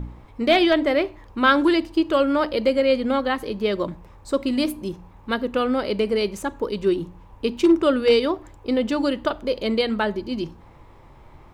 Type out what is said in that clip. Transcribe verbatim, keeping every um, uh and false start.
nde yontere ma ngule kiki tolno e degré nogas e jeegom soki lesdi maki tolno e degré sappo e joyi e cimtol weeyo ina jogori tobde e nden balde didi